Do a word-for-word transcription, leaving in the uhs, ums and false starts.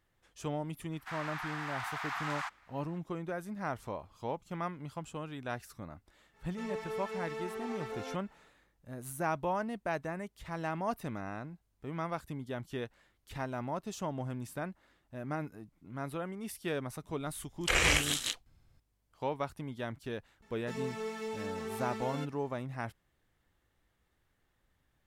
شما میتونید کاملا توی این لحظه خودتون رو آروم کنید و از این حرفا، خب که من میخوام شما ریلکس کنم. ولی این اتفاق هرگز نمیفته، چون زبان بدن کلمات من، ببین من وقتی میگم که کلمات شما مهم نیستن، من منظورم این نیست که مثلا کلا سکوت کنید. خب وقتی میگم که باید این زبان رو و این حرف